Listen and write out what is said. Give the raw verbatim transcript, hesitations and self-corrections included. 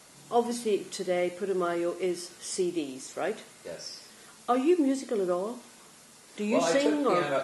Obviously today Putumayo is C Ds, right? Yes. Are you musical at all? Do you well, sing? I took or? Piano